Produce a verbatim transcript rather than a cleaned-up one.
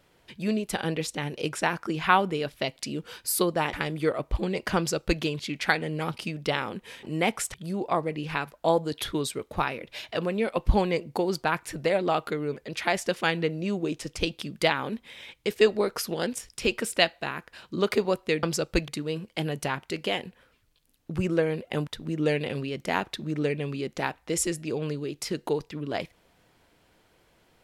You need to understand exactly how they affect you so that time your opponent comes up against you trying to knock you down. Next, you already have all the tools required. And when your opponent goes back to their locker room and tries to find a new way to take you down, if it works once, take a step back, look at what they're comes up doing and adapt again. We learn and we learn and we adapt. We learn and we adapt. This is the only way to go through life.